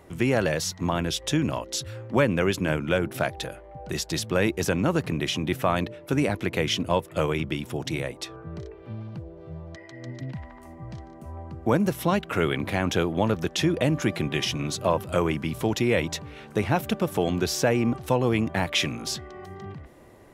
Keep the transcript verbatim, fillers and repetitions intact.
V L S minus two knots when there is no load factor. This display is another condition defined for the application of O A B forty-eight. When the flight crew encounter one of the two entry conditions of O A B forty-eight, they have to perform the same following actions.